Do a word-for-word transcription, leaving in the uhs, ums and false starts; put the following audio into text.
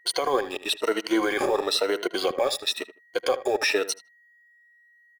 Сторонние и справедливые реформы Совета Безопасности – это общая цель.